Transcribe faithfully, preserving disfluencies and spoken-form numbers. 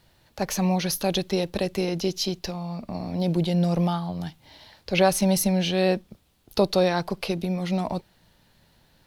tak sa môže stať, že tie, pre tie deti to nebude normálne. Takže ja si myslím, že toto je ako keby možno od